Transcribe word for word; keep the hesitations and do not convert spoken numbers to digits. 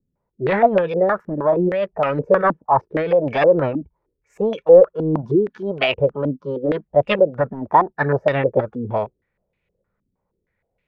यह योजना फरवरी में काउंसिल ऑफ ऑस्ट्रेलियन गवर्नमेंट सी ओ ए जी की बैठक में की गई प्रतिबद्धता का अनुसरण करती है।